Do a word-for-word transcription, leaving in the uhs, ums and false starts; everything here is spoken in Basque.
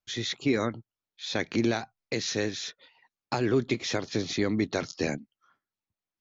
zizkion, Xakila ez-ez alutik sartzen zion bitartean.